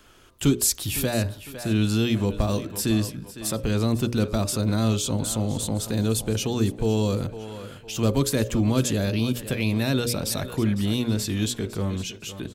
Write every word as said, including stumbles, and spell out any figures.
tout ce qu'il fait. Je veux dire, il va parler, ça présente tout le personnage, son, son, son stand-up special est pas... Euh, je trouvais pas que c'était too much, il y a rien qui traînait, là, ça, ça coule bien, là, c'est juste que comme... Je, je,